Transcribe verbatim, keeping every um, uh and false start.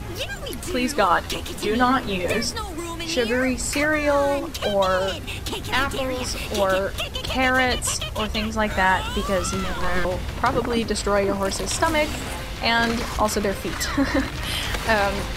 Please God, do not use sugary cereal or apples or carrots or things like that, because you will probably destroy your horse's stomach and also their feet. um,